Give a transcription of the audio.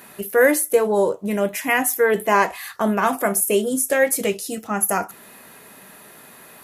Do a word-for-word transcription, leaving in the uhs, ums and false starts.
First, they will, you know, transfer that amount from SavingStar to the coupons dot com.